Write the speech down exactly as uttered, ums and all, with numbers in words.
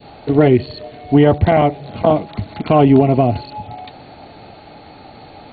the race. We are proud to call, to call you one of us.